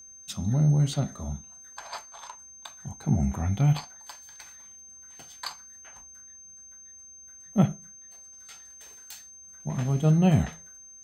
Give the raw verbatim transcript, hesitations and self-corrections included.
somewhere. Where's that gone? Oh, come on, Grandad. Huh. What have I done there?